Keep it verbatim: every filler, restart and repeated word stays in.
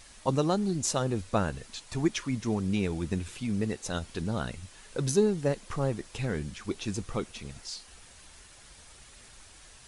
On the London side of Barnet, to which we draw near within a few minutes after nine, observe that private carriage which is approaching us.